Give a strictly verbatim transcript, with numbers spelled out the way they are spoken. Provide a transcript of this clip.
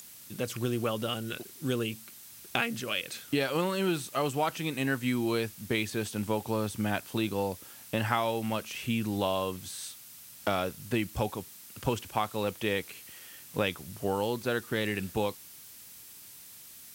that's really well done. Really, I enjoy it. Yeah, well, it was. I was watching an interview with bassist and vocalist Matt Flegel, and how much he loves uh, the po- post-apocalyptic like worlds that are created in book.